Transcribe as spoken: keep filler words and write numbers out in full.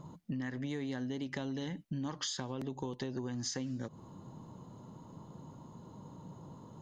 Nerbioi alderik alde, nork zabalduko ote duen zein gauza.